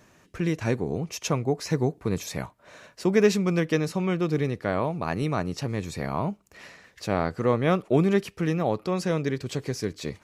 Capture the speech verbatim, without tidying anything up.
플리 달고 추천곡 세 곡 보내주세요. 소개되신 분들께는 선물도 드리니까요. 많이 많이 참여해주세요. 자, 그러면 오늘의 키플리는 어떤 사연들이 도착했을지